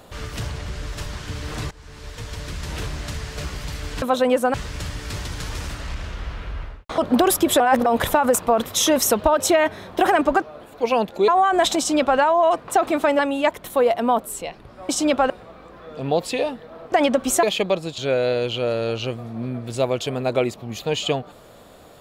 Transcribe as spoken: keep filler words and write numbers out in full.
Ważenie za Durski przegrał krwawy sport trzy w Sopocie. Trochę nam pogoda w porządku. Na szczęście nie padało. Całkiem fajnie. Jak twoje emocje? Jeśli nie pada... Emocje? Nie dopisałem. Ja się bardzo cieszę, że, że, że zawalczymy na gali z publicznością.